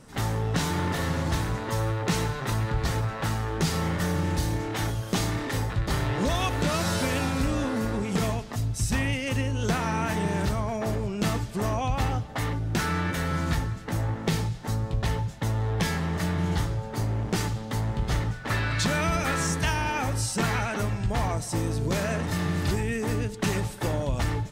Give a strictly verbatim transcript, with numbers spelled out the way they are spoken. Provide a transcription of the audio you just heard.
Is where